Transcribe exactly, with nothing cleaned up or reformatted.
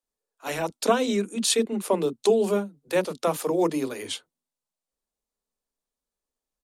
Hy hat trije jier útsitten fan de tolve dêr't er ta feroardiele is.